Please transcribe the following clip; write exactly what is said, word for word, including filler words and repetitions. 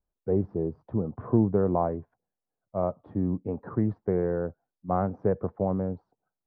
basis to improve their life, uh, to increase their mindset performance,